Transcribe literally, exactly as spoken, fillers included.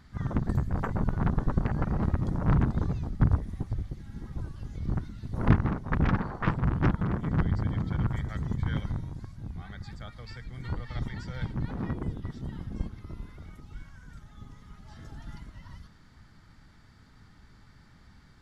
Sekundu pro trafice.